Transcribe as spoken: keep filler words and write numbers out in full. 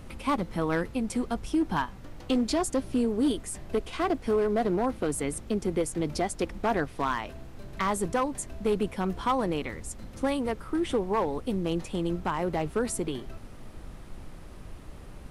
caterpillar into a pupa. In just a few weeks, the caterpillar metamorphoses into this majestic butterfly. As adults, they become pollinators, playing a crucial role in maintaining biodiversity.